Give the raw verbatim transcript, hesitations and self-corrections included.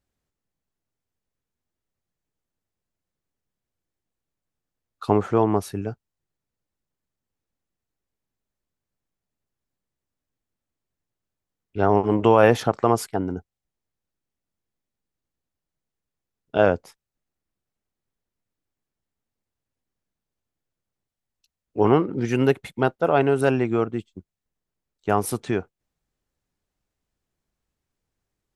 Kamufle olmasıyla. Yani onun doğaya şartlaması kendini. Evet. Onun vücudundaki pigmentler aynı özelliği gördüğü için yansıtıyor.